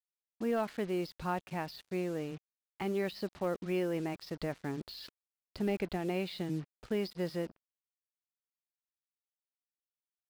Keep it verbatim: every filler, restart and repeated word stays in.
We offer these podcasts freely, and your support really makes a difference. To make a donation, please visit